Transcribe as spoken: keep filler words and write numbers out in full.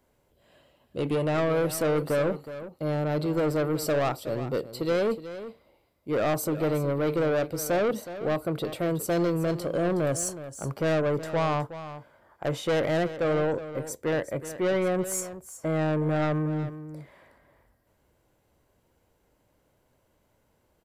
maybe an hour or so ago, and I do those every so often. But today, you're also getting a regular episode. Welcome to Transcending Mental Illness. I'm Carol Latoile. I share anecdotal exper experience and um,